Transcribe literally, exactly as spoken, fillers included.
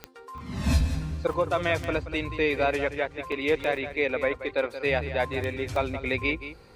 सरगोदा में फलस्तीन से इज़हार यकजहती के लिए तहरीक लबैक की तरफ से एहतजाजी रैली कल निकलेगी।